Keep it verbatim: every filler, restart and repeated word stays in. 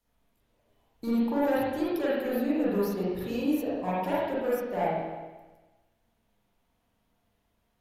Il convertit quelques-unes de ces prises en cartes postales.